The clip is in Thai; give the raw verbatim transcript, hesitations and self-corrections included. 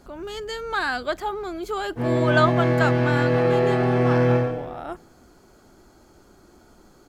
ก็ไม่ได้หมาก็ถ้ามึงช่วยกูแล้วมันกลับมาก็ไม่ได้หมา